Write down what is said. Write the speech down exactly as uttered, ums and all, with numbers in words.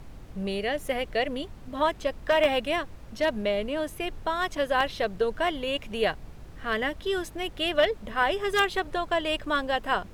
मेरा सहकर्मी भौंचक्का रह गया जब मैंने उसे पाँच हज़ार शब्दों का लेख दिया, हालांकि उसने केवल ढाई हज़ार शब्दों का लेख मांगा था।